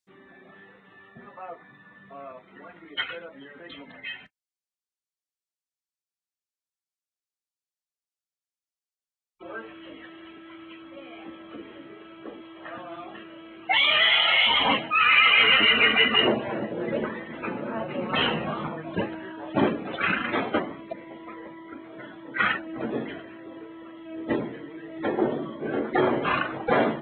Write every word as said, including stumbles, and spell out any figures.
How about uh, when do you set up your signal?